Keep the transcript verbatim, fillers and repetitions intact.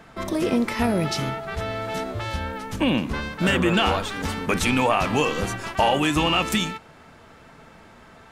Encouraging. Hmm, maybe not, but you know how it was. Always on our feet.